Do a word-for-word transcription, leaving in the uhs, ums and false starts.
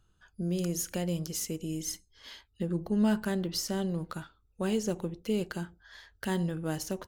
amaizi garegyeserize nibiguma kandi bishanuka waheza kubiteeka kandi nibibaasa